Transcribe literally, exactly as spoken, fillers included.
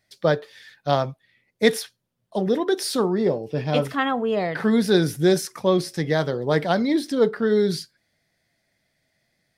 But um, it's a little bit surreal to have. It's kind of weird. Cruises this close together. Like I'm used to a cruise